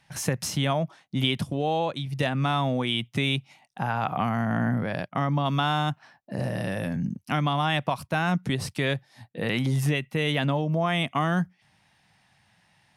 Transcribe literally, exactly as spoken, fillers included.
réception. Les trois, évidemment, ont été à un, un, moment, euh, un moment important puisque euh, ils étaient, il y en a au moins un